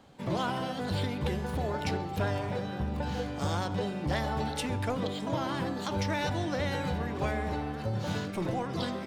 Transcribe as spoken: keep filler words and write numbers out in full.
Seeking fortune fair. I've been down the two coast line. I've traveled everywhere from Portland